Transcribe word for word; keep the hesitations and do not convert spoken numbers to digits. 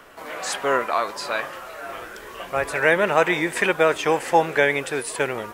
spirit, I would say. Right, and Raymond, how do you feel about your form going into this tournament?